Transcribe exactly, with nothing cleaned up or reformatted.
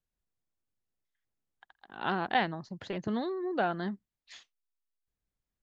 Ah, é, não, cem por cento não, não dá, né?